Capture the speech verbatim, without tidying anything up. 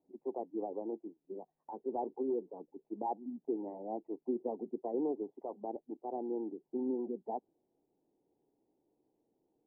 tokadhivharwa nekuziva, asi vari kuedza kuti vabike nyaya yacho kuita kuti painozosvika kuparamende inenge dha